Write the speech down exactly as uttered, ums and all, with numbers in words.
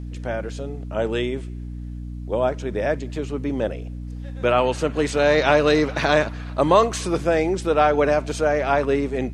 Patterson, I leave, well, actually, the adjectives would be many, but I will simply say I leave, I, amongst the things that I would have to say, I leave in